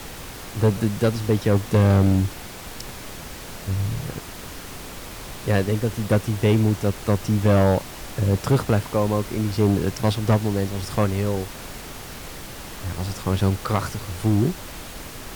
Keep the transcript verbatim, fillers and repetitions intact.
dat, dat, dat is een beetje ook de... Um, uh, ja, ik denk dat die, dat die Weemoed, dat, dat die wel uh, terug blijft komen. Ook in die zin, het was op dat moment was het gewoon heel... Ja, was het gewoon zo'n krachtig gevoel.